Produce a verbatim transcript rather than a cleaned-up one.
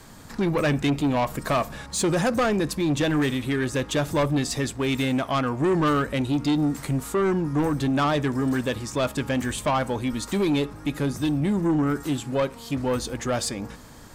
what I'm thinking off the cuff. So the headline that's being generated here is that Jeff Loveness has weighed in on a rumor, and he didn't confirm nor deny the rumor that he's left Avengers five while he was doing it, because the new rumor is what he was addressing.